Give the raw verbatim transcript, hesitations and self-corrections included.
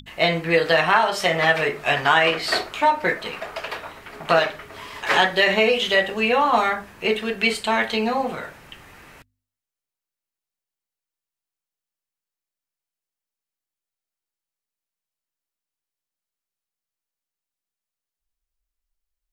and build a house and have a, a nice property. But at the age that we are, it would be starting over.